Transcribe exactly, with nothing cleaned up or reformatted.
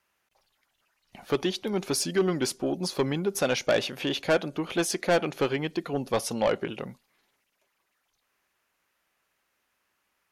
Verdichtung und Versiegelung des Bodens vermindert seine Speicherfähigkeit und Durchlässigkeit und verringert die Grundwasserneubildung.